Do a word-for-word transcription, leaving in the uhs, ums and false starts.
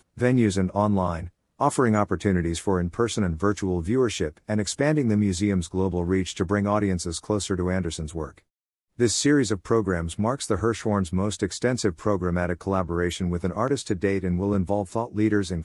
venues and online, offering opportunities for in-person and virtual viewership and expanding the museum's global reach to bring audiences closer to Anderson's work. This series of programs marks the Hirshhorn's most extensive programmatic collaboration with an artist to date and will involve thought leaders in